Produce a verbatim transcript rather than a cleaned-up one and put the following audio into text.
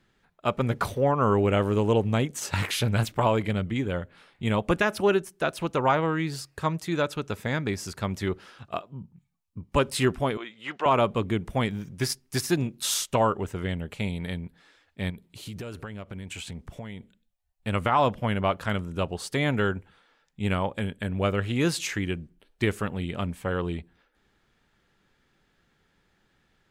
up in the corner or whatever, the little night section that's probably going to be there, you know, but that's what it's, that's what the rivalries come to. That's what the fan bases come to. Uh, but to your point, you brought up a good point. This, this didn't start with Evander Kane, and, and he does bring up an interesting point and a valid point about kind of the double standard, you know, and, and whether he is treated differently, unfairly.